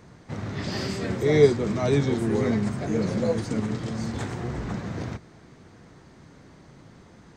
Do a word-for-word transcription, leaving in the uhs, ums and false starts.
Yeah, but nah, it's just one.